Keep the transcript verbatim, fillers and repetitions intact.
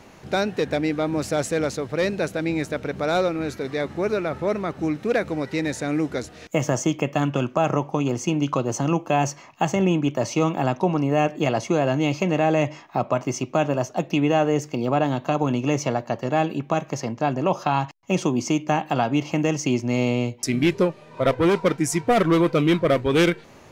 También vamos a hacer las ofrendas, también está preparado nuestro, de acuerdo a la forma, cultura como tiene San Lucas. Es así que tanto el párroco y el síndico de San Lucas hacen la invitación a la comunidad y a la ciudadanía en general a participar de las actividades que llevarán a cabo en la iglesia La Catedral y Parque Central de Loja en su visita a la Virgen del Cisne. Te invito para poder participar, luego también para poder